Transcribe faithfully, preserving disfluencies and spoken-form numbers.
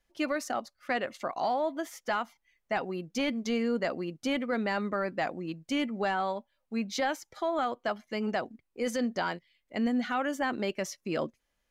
give ourselves credit for all the stuff that we did do, that we did remember, that we did well. We just pull out the thing that isn't done. And then how does that make us feel?